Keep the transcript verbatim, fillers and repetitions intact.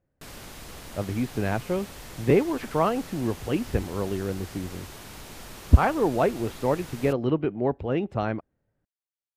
of the Houston Astros, they were trying to replace him earlier in the season. Tyler White was starting to get a little bit more playing time.